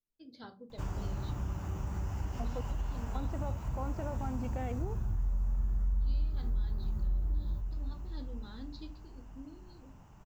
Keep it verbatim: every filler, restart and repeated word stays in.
एक झाकू टेम्पल है शायद। अच्छा, कौन से भग- कौन से भगवान जी का है ये? ये हनुमान जी का है। तो वहां पे हनुमान जी की इतनी